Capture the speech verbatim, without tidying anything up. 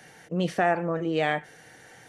Mi fermo lì, ec